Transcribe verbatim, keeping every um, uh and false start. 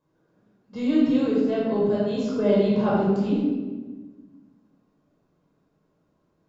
Do you deal with them openly, squarely, publicly?